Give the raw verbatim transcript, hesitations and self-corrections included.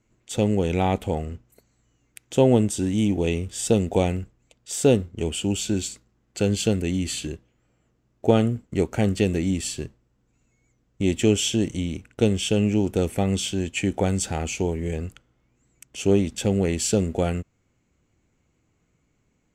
称为拉同，中文直译为圣观。圣有苏轼真圣的意思，观有看见的意思，也就是以更深入的方式去观察所缘，所以称为圣观。